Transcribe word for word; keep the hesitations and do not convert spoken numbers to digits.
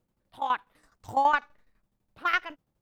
ถอดถอดพากัน